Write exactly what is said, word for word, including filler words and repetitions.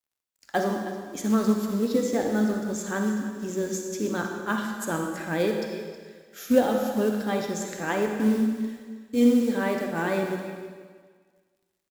Also, ich sage mal so, für mich ist ja immer so interessant dieses Thema Achtsamkeit für erfolgreiches Reiten in die Reiterei mit